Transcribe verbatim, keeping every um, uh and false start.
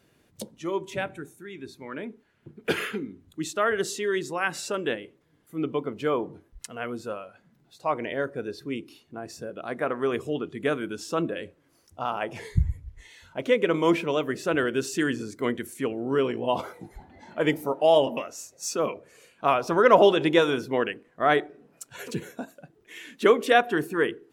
Job chapter three this morning. We started a series last Sunday from the book of Job, and I was uh, I was talking to Erica this week, and I said, I got to really hold it together this Sunday. Uh, I, I can't get emotional every Sunday, or this series is going to feel really long, I think, for all of us. So, uh, so we're going to hold it together this morning, all right? Job chapter three.